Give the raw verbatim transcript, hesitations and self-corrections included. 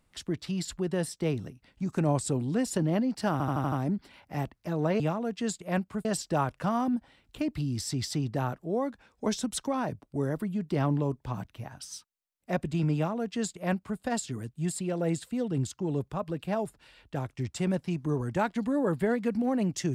expertise with us daily. You can also listen anytime at L A geologist and professor dot com, K P E C C dot org, or subscribe wherever you download podcasts. Epidemiologist and professor at U C L A's Fielding School of Public Health, Doctor Timothy Brewer. Doctor Brewer, very good morning to you.